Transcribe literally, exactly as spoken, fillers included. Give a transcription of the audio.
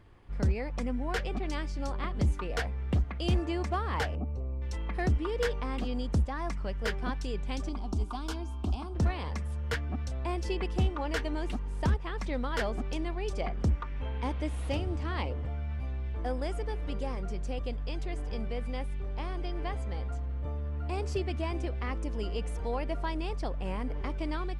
career in a more international atmosphere. In Dubai, her beauty and unique style quickly caught the attention of designers and brands, and she became one of the most sought-after models in the region. At the same time, Elizabeth began to take an interest in business and investment, and she began to actively explore the financial and economic